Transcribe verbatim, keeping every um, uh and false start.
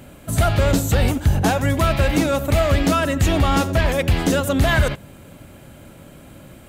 It's not the same. Every word that you are throwing right into my back doesn't matter.